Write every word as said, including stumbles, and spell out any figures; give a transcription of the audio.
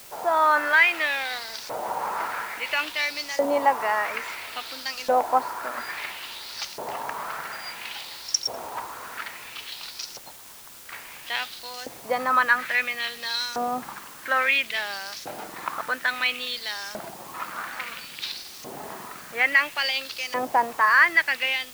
So, liner. Dito ang terminal nila, guys. Papuntang Ilocos to. Tapos, dyan naman ang terminal ng Florida. Papuntang Maynila. Yan ang palengke ng Santa Ana, Cagayan.